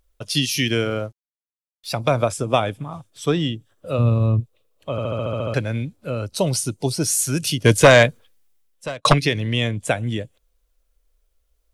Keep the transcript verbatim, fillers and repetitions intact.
继续的想办法 survive 嘛，所以呃呃，可能呃，纵使不是实体的在在空间里面展演。